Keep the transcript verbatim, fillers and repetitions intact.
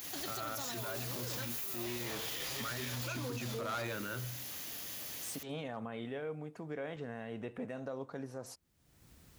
a cidade conseguir ter mais um tipo de praia, né? Sim, é uma ilha muito grande, né? E dependendo da localização,